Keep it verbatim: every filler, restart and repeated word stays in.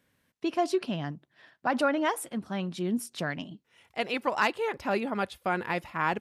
Because you can, by joining us and playing June's Journey. And April, I can't tell you how much fun I've had